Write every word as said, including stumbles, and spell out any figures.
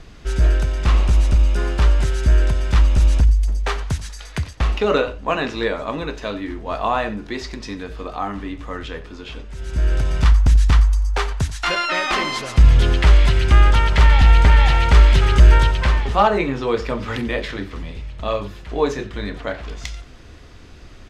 Kia ora, my name's Leo. I'm going to tell you why I am the best contender for the R and B protege position. Partying has always come pretty naturally for me. I've always had plenty of practice.